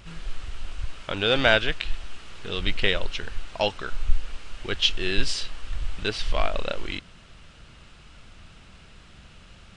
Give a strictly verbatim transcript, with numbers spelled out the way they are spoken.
Under the magic, it'll be Kalcher, Ulker, which is this file that we